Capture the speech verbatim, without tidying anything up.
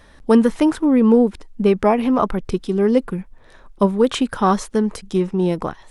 When the things were removed, they brought him a particular liquor, of which he caused them to give me a glass.